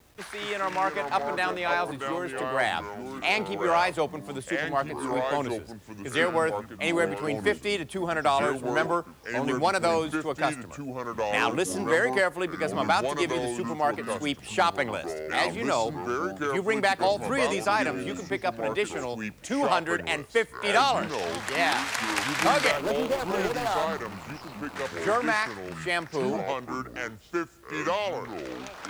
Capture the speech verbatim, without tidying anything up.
See in our market, up and down the aisles, it's yours to grab. And keep your eyes open for the supermarket sweet bonuses, because they're worth anywhere between fifty to two hundred dollars. Remember, only one of those to a customer. Now listen very carefully, because I'm about to give you the supermarket sweep shopping list. As you know, if you bring back all three of these items, you can pick up an additional two hundred fifty dollars. Yeah. Okay. Germac shampoo. two hundred fifty dollars.